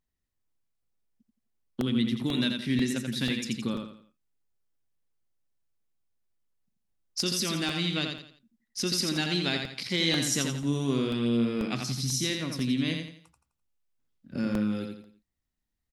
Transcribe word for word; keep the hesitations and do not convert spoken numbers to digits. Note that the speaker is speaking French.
Oui, mais du coup, on n'a plus les impulsions électriques, quoi. Sauf si on arrive à, sauf si on arrive à créer un cerveau euh, artificiel, entre guillemets, euh,